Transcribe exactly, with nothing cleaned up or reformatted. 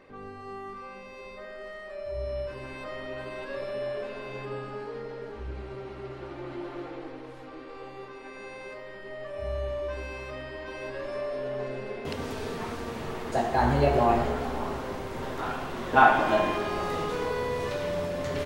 จัดการให้เรียบร้อยได้ครับ